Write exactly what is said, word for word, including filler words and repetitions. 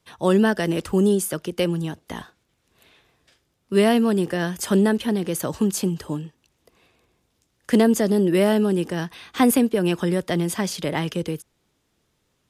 얼마간의 돈이 있었기 때문이었다. 외할머니가 전 남편에게서 훔친 돈. 그 남자는 외할머니가 한센병에 걸렸다는 사실을 알게 됐다.